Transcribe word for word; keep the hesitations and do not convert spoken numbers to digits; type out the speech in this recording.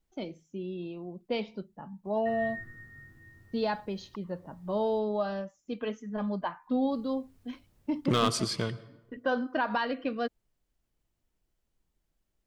sei se o texto tá bom, se a pesquisa tá boa, se precisa mudar tudo. Nossa Senhora. Se todo o trabalho que você